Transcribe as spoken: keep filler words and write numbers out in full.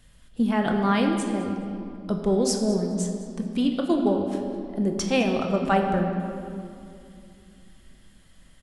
He had a lion's head, a bull's horns, the feet of a wolf, and the tail of a viper.